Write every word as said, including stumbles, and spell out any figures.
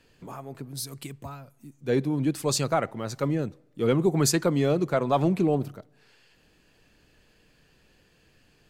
Ah, vamos não sei o que, pá. Daí tu, um dia tu falou assim, ó, cara, começa caminhando. E eu lembro que eu comecei caminhando, cara, não dava um quilômetro, cara.